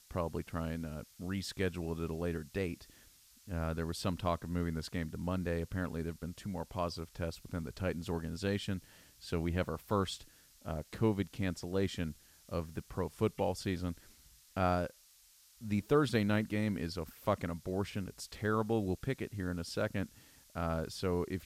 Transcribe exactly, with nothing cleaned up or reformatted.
probably try and uh, reschedule it at a later date. Uh, there was some talk of moving this game to Monday. Apparently, there have been two more positive tests within the Titans organization. So we have our first uh, COVID cancellation of the pro football season. Uh, the Thursday night game is a fucking abortion. It's terrible. We'll pick it here in a second. Uh, so if